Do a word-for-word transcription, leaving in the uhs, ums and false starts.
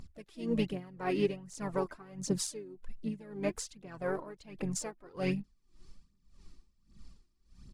The king began by eating several kinds of soup, either mixed together or taken separately.